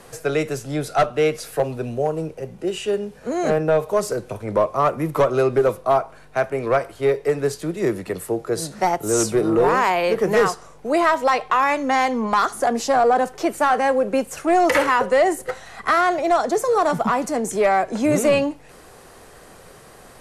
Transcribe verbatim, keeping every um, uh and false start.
The latest news updates from the morning edition. Mm. And uh, of course, uh, talking about art, we've got a little bit of art happening right here in the studio. If you can focus That's a little bit lower. Right. Look at now, this. We have like Iron Man masks. I'm sure a lot of kids out there would be thrilled to have this. And, you know, just a lot of items here using... Mm.